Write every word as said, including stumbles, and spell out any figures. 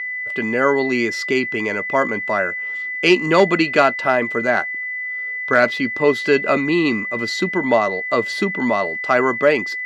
after narrowly escaping an apartment fire. Ain't nobody got time for that. Perhaps you posted a meme of a supermodel of supermodel Tyra Banks